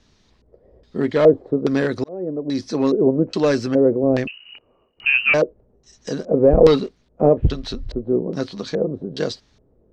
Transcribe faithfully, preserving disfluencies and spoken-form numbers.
In regards to the Meraglayim, at least it will, it will neutralize the Meraglayim. That's a valid option to, to do, and that's what the Chayyim suggests.